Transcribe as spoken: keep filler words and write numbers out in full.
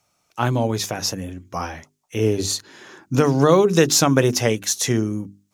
I'm always fascinated by is the road that somebody takes to